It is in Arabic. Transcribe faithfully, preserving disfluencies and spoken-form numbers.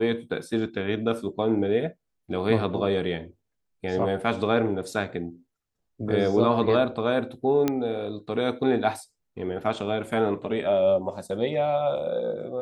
وتأثير التغيير ده في القوائم المالية لو هي مظبوط. هتغير يعني. يعني ما صح. ينفعش تغير من نفسها كده. آه، ولو بالظبط هتغير كده. تغير تكون آه، الطريقة تكون للأحسن. يعني ما ينفعش أغير فعلا طريقة محاسبية